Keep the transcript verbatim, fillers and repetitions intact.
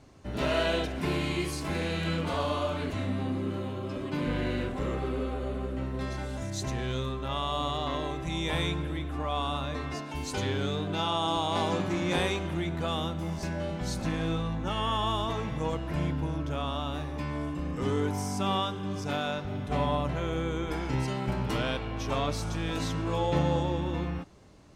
Let peace fill our universe. Still now the angry cries, still now the angry guns, still now your people die, Earth's sons and daughters, let justice roll.